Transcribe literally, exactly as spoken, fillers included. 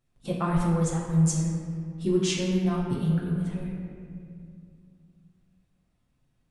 Yet Arthur was at Windsor. He would surely not be angry with her.